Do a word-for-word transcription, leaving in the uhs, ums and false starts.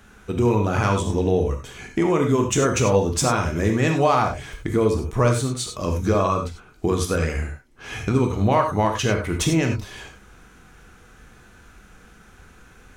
to dwell in the house of the Lord. You want to go to church all the time. Amen. Why? Because the presence of God was there. In the book of Mark, Mark chapter ten,